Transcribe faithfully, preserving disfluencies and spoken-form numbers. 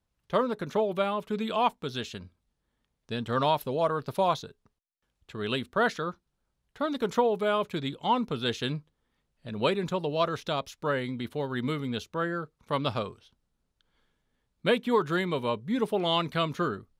Turn the control valve to the off position. Then turn off the water at the faucet. To relieve pressure, turn the control valve to the on position and wait until the water stops spraying before removing the sprayer from the hose. Make your dream of a beautiful lawn come true